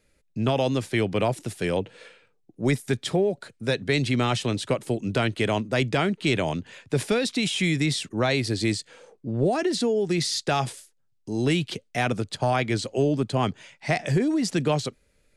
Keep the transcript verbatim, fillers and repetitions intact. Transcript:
not on the field but off the field, with the talk that Benji Marshall and Scott Fulton don't get on, they don't get on. The first issue this raises is, why does all this stuff leak out of the Tigers all the time? How, who is the gossip?